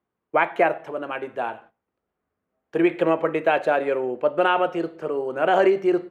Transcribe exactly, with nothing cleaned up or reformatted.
ವಾಕ್ಯಾರ್ಥವನ್ನು ಮಾಡಿದ್ದಾರೆ. ತ್ರಿವಿಕ್ರಮ ಪಂಡಿತಾಚಾರ್ಯರು, ಪದ್ಮನಾಭ ತೀರ್ಥರು, ನರಹರಿ ತೀರ್ಥರು